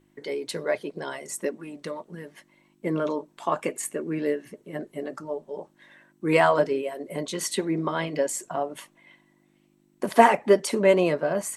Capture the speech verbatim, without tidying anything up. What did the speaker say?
day to recognize that we don't live in little pockets, that we live in, in a global reality, and, and just to remind us of the fact that too many of us